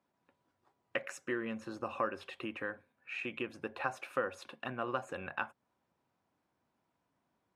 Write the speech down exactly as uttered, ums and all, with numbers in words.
Experience is the hardest teacher. She gives the test first and the lesson after.